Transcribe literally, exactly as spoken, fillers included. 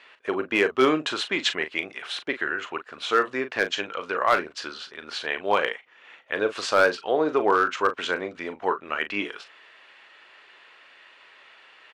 It would be a boon to speech-making if speakers would conserve the attention of their audiences in the same way, and emphasize only the words representing the important ideas.